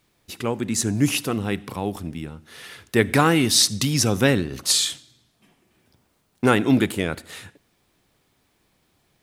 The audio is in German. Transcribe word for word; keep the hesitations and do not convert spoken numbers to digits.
Ich glaube, diese Nüchternheit brauchen wir. Der Geist dieser Welt, nein, umgekehrt,